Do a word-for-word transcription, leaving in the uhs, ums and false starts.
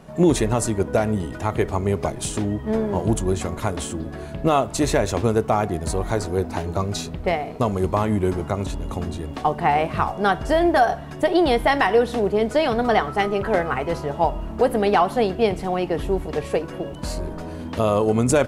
目前它是一个单椅，它可以旁边有摆书，嗯，哦，屋主很喜欢看书。那接下来小朋友再大一点的时候，开始会弹钢琴，对，那我们有帮他预留一个钢琴的空间。OK， 好，那真的这一年三百六十五天，真有那么两三天客人来的时候，我怎么摇身一变成为一个舒服的睡铺？是，呃，我们在